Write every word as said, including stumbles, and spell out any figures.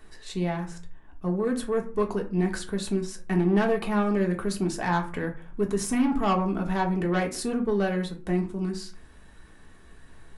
she asked. A Wordsworth booklet next Christmas and another calendar the Christmas after, with the same problem of having to write suitable letters of thankfulness.